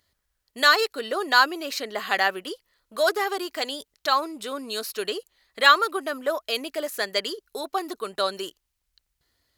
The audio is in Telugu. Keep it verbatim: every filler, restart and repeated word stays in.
నాయకుల్లో నామినేషన్ల హడావిడి, Godavarikhani town June news today, రామగుండంలో ఎన్నికల సందడి ఊపందుకుంటోంది.